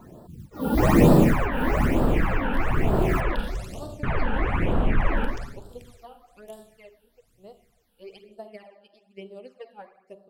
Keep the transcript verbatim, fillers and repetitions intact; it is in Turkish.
Öğrencilerimizle elimizden geldiğince ilgileniyoruz ve takipte